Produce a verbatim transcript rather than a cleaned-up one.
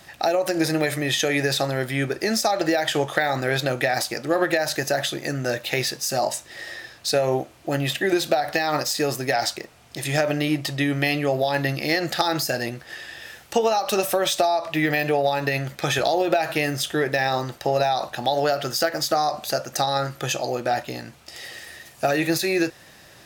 I don't think there's any way for me to show you this on the review, but inside of the actual crown there is no gasket. The rubber gasket's actually in the case itself. So when you screw this back down, it seals the gasket. If you have a need to do manual winding and time setting, pull it out to the first stop, do your manual winding, push it all the way back in, screw it down, pull it out, come all the way out to the second stop, set the time, push it all the way back in. Uh, you can see that